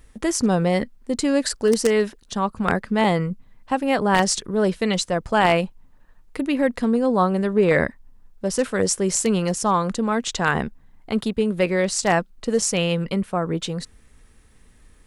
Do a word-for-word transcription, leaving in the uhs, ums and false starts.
At this moment, the two exclusive Chalkmark men, having at last really finished their play, could be heard coming along in the rear, vociferously singing a song to march time, and keeping vigorous step to the same in far-reaching